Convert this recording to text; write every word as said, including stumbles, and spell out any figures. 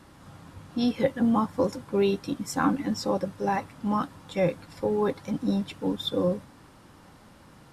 He heard a muffled grating sound and saw the black mud jerk forward an inch or so.